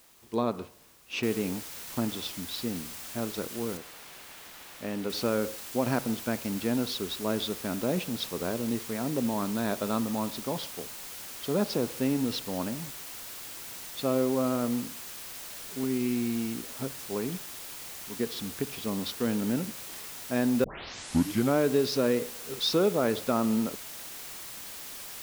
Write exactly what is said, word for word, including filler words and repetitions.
blood shedding cleanses from sin. How does that work? And so what happens back in Genesis lays the foundations for that, and if we undermine that, it undermines the gospel. So that's our theme this morning. So um, we hopefully will get some pictures on the screen in a minute. And uh, you know, there's a surveys done